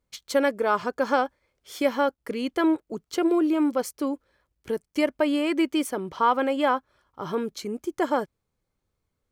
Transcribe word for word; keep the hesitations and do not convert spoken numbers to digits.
कश्चन ग्राहकः ह्यः क्रीतम् उच्चमूल्यं वस्तु प्रत्यर्पयेदिति सम्भावनया अहं चिन्तितः।